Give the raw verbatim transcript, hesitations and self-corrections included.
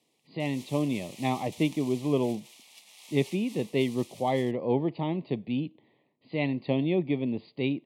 San Antonio. Now, I think it was a little iffy that they required overtime to beat San Antonio, given the state